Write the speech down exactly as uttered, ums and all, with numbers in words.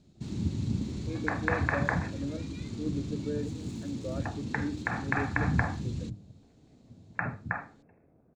He declared that anyone who disobeyed him and God would be immediately executed.